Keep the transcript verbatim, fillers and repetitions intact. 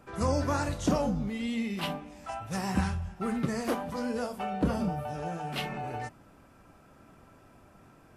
Nobody told me that I would never love another.